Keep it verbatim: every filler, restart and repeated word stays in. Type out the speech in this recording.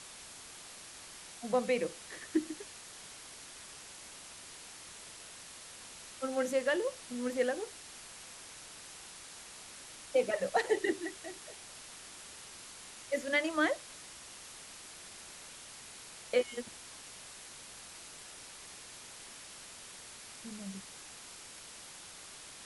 Un vampiro. ¿Un murciélago? ¿Un murciélago? Murciélago. ¿Es un animal? Es un animal.